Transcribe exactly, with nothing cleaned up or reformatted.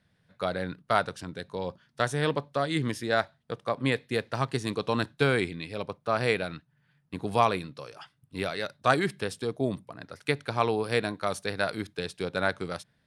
päätöksentekoa, tai se helpottaa ihmisiä, jotka miettii, että hakisinko tonne töihin, niin helpottaa heidän niin kuin valintoja. Ja, ja, tai yhteistyökumppaneita, että ketkä haluaa heidän kanssa tehdä yhteistyötä näkyvästi.